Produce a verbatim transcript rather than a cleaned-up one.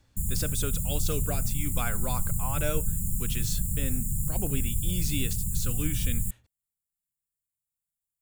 This episode's also brought to you by Rock Auto, which has been probably the easiest solution